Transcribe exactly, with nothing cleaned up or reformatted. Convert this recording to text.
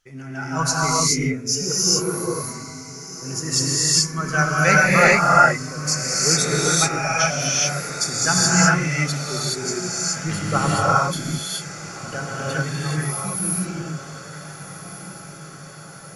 In einer ausgedehnten Zielvorstellung, denn es ist, würde man sagen, weltweit die größte Gemeinschaft zusammenhängen, wie es überhaupt aussieht. Und dann natürlich noch